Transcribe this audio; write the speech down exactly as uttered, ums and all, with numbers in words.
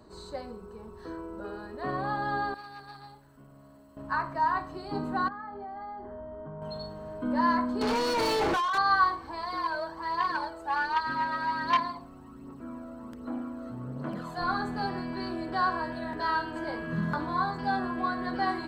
shaking, but I, I gotta keep trying, gotta keep my hell held tight. The sun's gonna be the hundred mountain. I'm always gonna wanna make